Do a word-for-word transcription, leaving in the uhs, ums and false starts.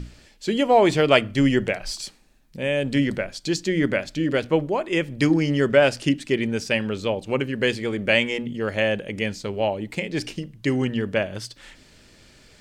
So you've always heard, like, do your best. And do your best. Just do your best. Do your best. But what if doing your best keeps getting the same results? What if you're basically banging your head against a wall? You can't just keep doing your best.